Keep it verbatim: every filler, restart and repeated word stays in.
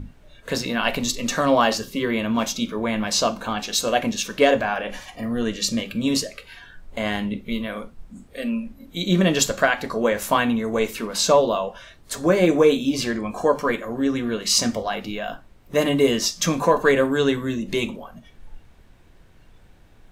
Because, you know, I can just internalize the theory in a much deeper way in my subconscious so that I can just forget about it and really just make music. And, you know, and even in just a practical way of finding your way through a solo, it's way, way easier to incorporate a really, really simple idea than it is to incorporate a really, really big one.